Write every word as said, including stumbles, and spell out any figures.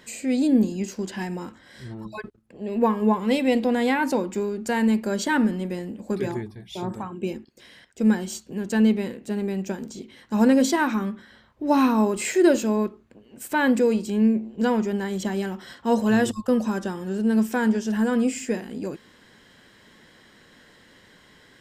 去印尼出差嘛，然后嗯，嗯往往那边东南亚走，就在那个厦门那边会比较比对对对，是较的。方便，就买那在那边在那边转机，然后那个厦航，哇，我去的时候饭就已经让我觉得难以下咽了，然后回来的时嗯，候更夸张，就是那个饭就是他让你选有